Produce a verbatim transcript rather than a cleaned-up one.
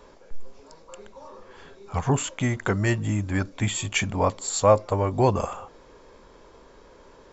русские комедии две тысячи двадцатого года